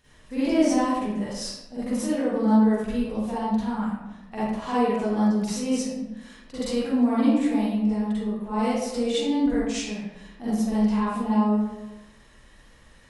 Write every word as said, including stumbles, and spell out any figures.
Three days after this, a considerable number of people found time, at the height of the London season, to take a morning train down to a quiet station in Berkshire and spend half an hour